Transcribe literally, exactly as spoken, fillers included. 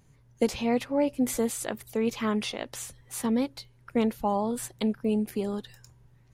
The territory consists of three townships: Summit, Grand Falls, and Greenfield.